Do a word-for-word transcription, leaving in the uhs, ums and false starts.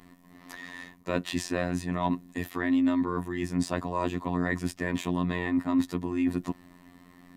But she says, you know, if for any number of reasons, psychological or existential, a man comes to believe that the